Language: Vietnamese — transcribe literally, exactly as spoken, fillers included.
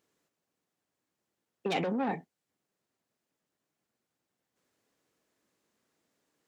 Dạ, đúng rồi.